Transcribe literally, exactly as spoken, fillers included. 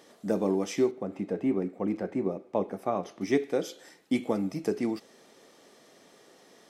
d'avaluació quantitativa i qualitativa pel que fa als projectes i quantitatius